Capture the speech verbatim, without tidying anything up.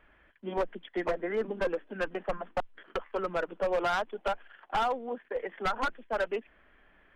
نیوکه چې په باندې موږ لستونه د کوم خپل مربوطه ولایت ته او اصلاحات سره به